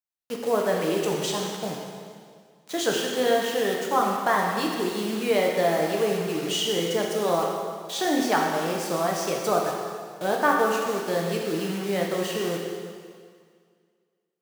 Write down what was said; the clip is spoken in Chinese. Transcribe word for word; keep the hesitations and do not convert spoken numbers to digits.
历过的每一种伤痛。这首诗歌是创办泥土音乐的一位女士，叫做盛小梅所写作的，而大多数的泥土音乐都是